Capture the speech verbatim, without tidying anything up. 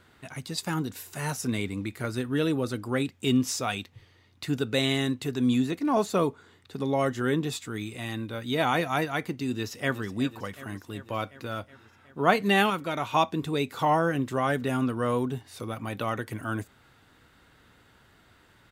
I just found it fascinating because it really was a great insight to the band, to the music, and also to the larger industry. And uh, yeah, I, I, I could do this every week, quite frankly. But uh, right now, I've got to hop into a car and drive down the road so that my daughter can earn a